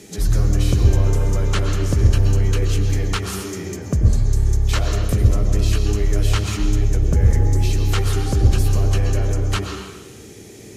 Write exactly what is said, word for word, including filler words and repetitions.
It's gonna show all of my diamonds in a way that you can't miss it. Try to take my bitch away, I'll shoot you in the back. Wish your face was in the spot that I done picked.